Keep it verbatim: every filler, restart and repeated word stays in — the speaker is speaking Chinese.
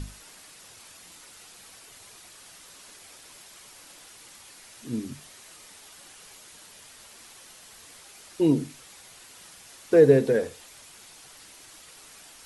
嗯嗯，对对对。